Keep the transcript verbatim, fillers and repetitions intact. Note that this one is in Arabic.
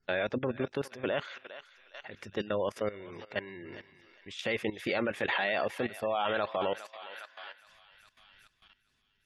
يعتبر بلوت تويست في الاخر، حته اللي هو اصلا كان مش شايف ان في امل في الحياه اصلا، بس هو عملها وخلاص.